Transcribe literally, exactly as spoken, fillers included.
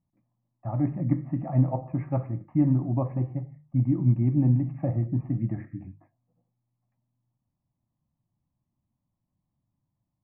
Dadurch ergibt sich eine optisch reflektierende Oberfläche, die die umgebenden Lichtverhältnisse widerspiegelt.